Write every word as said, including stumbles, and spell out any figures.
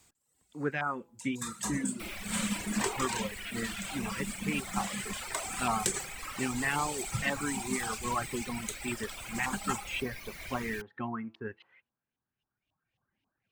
without being too hyperbolic, is, you know, it's paid colleges. Um, you know, now every year we're likely going to see this massive shift of players going to